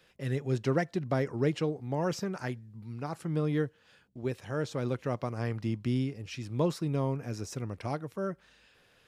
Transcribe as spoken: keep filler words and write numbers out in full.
and it was directed by Rachel Morrison. I'm not familiar with her, so I looked her up on I M D B, and she's mostly known as a cinematographer.